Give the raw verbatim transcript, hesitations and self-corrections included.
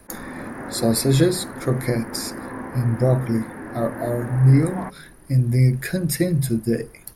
Sausages, croquettes, and broccoli are our meal in the canteen today.